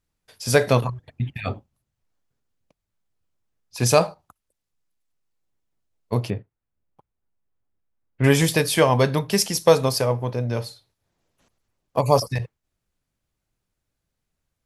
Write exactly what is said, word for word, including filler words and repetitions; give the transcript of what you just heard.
C'est ça que tu es en train de m'expliquer là. C'est ça? Ok. Je voulais juste être sûr, hein. Bah, donc, qu'est-ce qui se passe dans ces Rap Contenders? Enfin, c'est